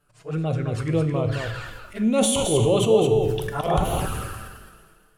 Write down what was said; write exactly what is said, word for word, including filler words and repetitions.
πώς να φέρω φίλον μας, να σκοτώσω